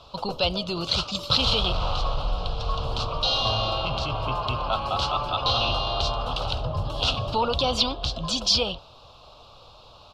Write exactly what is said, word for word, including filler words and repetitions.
En compagnie de votre équipe préférée. Pour l'occasion, D J.